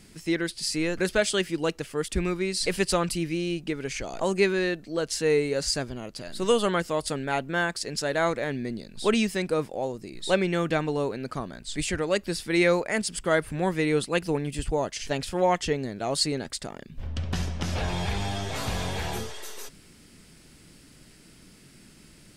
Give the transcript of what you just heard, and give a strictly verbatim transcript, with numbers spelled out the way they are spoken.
the theaters to see it, but especially if you like the first two movies. If it's on T V, give it a shot. I'll give it, let's say, a seven out of ten. So those are my thoughts on Mad Max, Inside Out, and Minions. What do you think of all of these? Let me know down below in the comments. Be sure to like this video and subscribe for more videos like the one you just watched. Thanks for watching, and I'll see you next time.